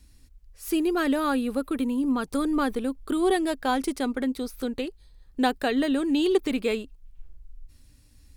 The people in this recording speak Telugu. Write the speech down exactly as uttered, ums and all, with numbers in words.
సినిమాలో ఆ యువకుడిని మతోన్మాదులు క్రూరంగా కాల్చి చంపడం చూస్తుంటే నా కళ్ళలో నీళ్ళు తిరిగాయి.